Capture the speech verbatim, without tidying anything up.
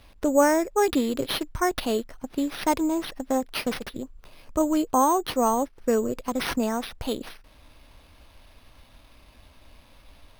The word or deed should partake of the suddenness of electricity, but we all draw through it at a snail's pace.